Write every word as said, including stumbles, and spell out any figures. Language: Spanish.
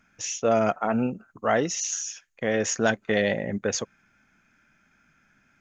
Es ah, Anne Rice, que es la que empezó